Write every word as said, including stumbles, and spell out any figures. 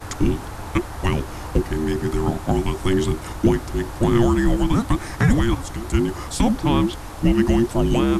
Cool. Well, okay, maybe there are other things that might take priority over that, but anyway, let's continue. Sometimes we'll be going for land